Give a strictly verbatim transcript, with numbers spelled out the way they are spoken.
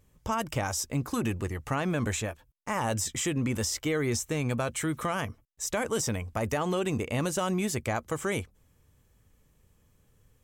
Podcasts included with your Prime membership. Ads shouldn't be the scariest thing about true crime. Start listening by downloading the Amazon Music app for free.